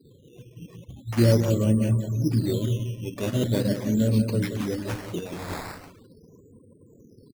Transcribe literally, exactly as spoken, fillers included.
byagabanya ku buryo bugaragara ingaruka zigenda ku